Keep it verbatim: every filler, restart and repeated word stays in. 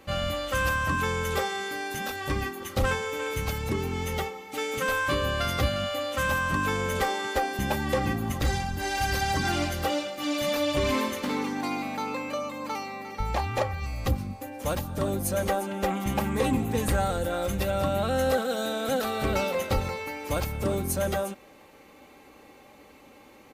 पत्तो सनम इंतजार आंब्या पत्तो सनम